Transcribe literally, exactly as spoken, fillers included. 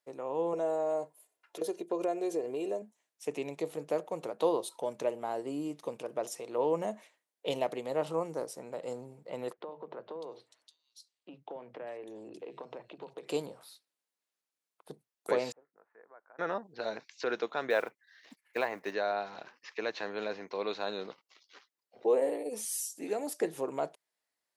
El Barcelona, todos los equipos grandes del Milan se tienen que enfrentar contra todos, contra el Madrid, contra el Barcelona, en las primeras rondas, en, la- en, en el todo contra todos, y contra el eh, contra equipos pequeños. Pueden Pues, no sé, bacano, ¿no? O sea, sobre todo cambiar, que la gente ya, es que la Champions la hacen todos los años, ¿no? Pues digamos que el formato